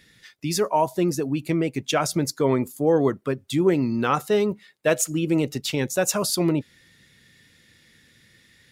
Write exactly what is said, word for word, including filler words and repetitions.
These are all things that we can make adjustments going forward, but doing nothing, that's leaving it to chance. That's how so many